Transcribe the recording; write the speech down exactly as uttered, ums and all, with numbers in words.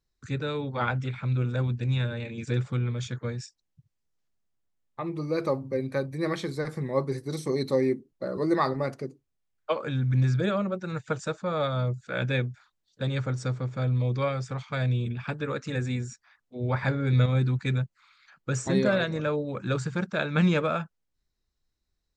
كده وبعدي الحمد لله، والدنيا يعني زي الفل ماشية كويس. الحمد لله. طب انت الدنيا ماشيه ازاي في المواد؟ بتدرسوا ايه؟ طيب قول لي معلومات كده. اه ال- بالنسبة لي اه انا بدل انا في فلسفة، في آداب تانية فلسفة، فالموضوع صراحة يعني لحد دلوقتي لذيذ وحابب المواد وكده. بس انت ايوه يعني ايوه. لو لو سافرت ألمانيا بقى